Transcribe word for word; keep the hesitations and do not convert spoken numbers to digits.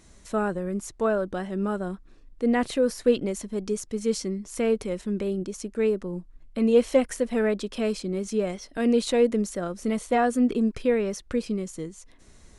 father and spoiled by her mother, the natural sweetness of her disposition saved her from being disagreeable, and the effects of her education as yet only showed themselves in a thousand imperious prettinesses,